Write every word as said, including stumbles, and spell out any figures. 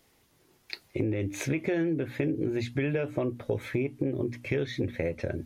In den Zwickeln befinden sich Bilder von Propheten und Kirchenvätern.